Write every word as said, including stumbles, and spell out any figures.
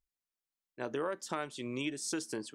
Now, there are times you need assistance